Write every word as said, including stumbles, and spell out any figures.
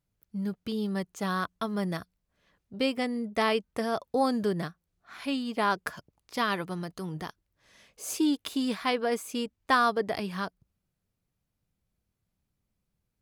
ꯅꯨꯄꯤꯃꯆꯥ ꯑꯃꯅ ꯕꯦꯒꯟ ꯗꯥꯏꯠꯇ ꯑꯣꯟꯗꯨꯅ ꯍꯩ ꯔꯥ ꯈꯛ ꯆꯥꯔꯕ ꯃꯇꯨꯡꯗ ꯁꯤꯈꯤ ꯍꯥꯏꯕ ꯑꯁꯤ ꯇꯥꯕꯗ ꯑꯩꯍꯥꯛ